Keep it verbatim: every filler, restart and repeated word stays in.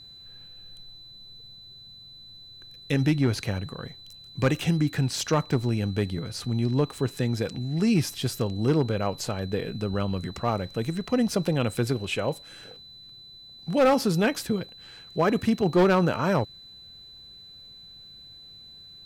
ambiguous category, but it can be constructively ambiguous when you look for things at least just a little bit outside the, the realm of your product. Like if you're putting something on a physical shelf, what else is next to it? Why do people go down the aisle?